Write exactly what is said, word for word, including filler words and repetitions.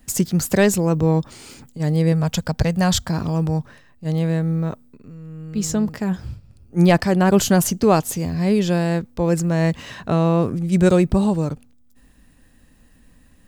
cítim stres, lebo ja neviem, ma čaká prednáška, alebo ja neviem... Písomka. Nejaká náročná situácia, hej, že povedzme uh, výberový pohovor.